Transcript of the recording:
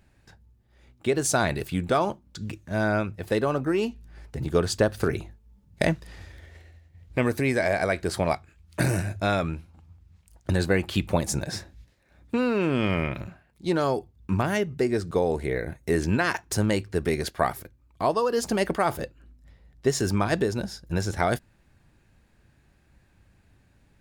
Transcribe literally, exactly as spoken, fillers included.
Get it signed. If you don't, um, if they don't agree, then you go to step three. Okay. Number three, I, I like this one a lot. um, and there's very key points in this. Hmm. You know, my biggest goal here is not to make the biggest profit, although it is to make a profit. This is my business, and this is how I